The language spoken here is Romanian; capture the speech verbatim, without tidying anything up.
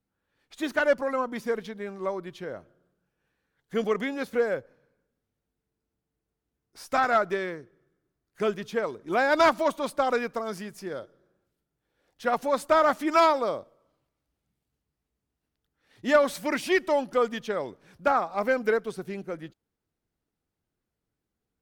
Știți care e problema bisericii din Laodiceea? Când vorbim despre starea de căldicel, la ea n-a fost o stare de tranziție, ci a fost starea finală. Ei au sfârșit-o în căldicel. Da, avem dreptul să fim căldicel.